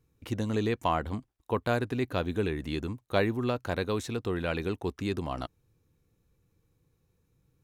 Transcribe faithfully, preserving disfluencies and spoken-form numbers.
ലിഖിതങ്ങളിലെ പാഠം കൊട്ടാരത്തിലെ കവികൾ എഴുതിയതും കഴിവുള്ള കരകൗശലത്തൊഴിലാളികൾ കൊത്തിയതുമാണ്.